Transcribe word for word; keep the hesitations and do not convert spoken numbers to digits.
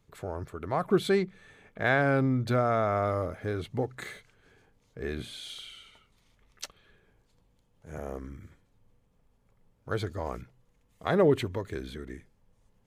Forum for Democracy, and uh, his book is, um, where's it gone? I know what your book is, Zuhdi.